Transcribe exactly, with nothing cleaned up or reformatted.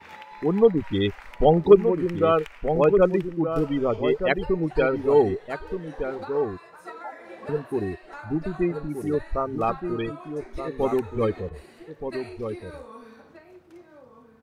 অন্যদিকে পঙ্কজ মজুমদার পঁয়তাল্লিশ ঊর্ধ্ব বিভাগে একশো মিটার দৌড় একশো মিটার দৌড় করে দুটিতেই তৃতীয় স্থান লাভ করে পদক জয় করে পদক জয় করে